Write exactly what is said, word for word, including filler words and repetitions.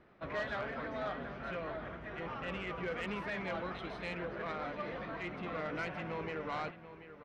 Okay, now we come up. So, if any, if you have anything that works with standard uh, eighteen or nineteen millimeter rod.